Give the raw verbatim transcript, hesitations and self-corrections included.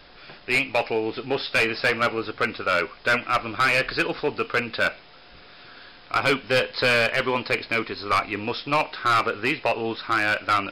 The ink bottles must stay the same level as the printer though. Don't have them higher because it will flood the printer. I hope that uh, everyone takes notice of that. You must not have these bottles higher than